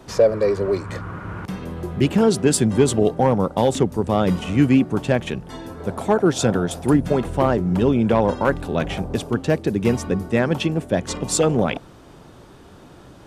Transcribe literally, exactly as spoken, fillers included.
seven days a week. Because this invisible armor also provides U V protection, the Carter Center's three point five million dollar art collection is protected against the damaging effects of sunlight.